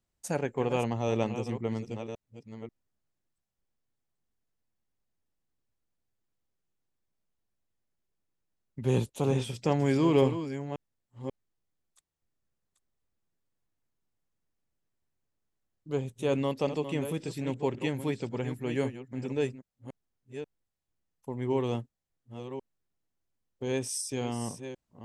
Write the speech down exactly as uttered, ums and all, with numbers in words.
a recordar más adelante simplemente. Bertale, eso está muy duro. Bestia, no tanto quién fuiste, sino por quién fuiste, por ejemplo, yo. ¿Me entendéis? Por mi gorda. Bestia.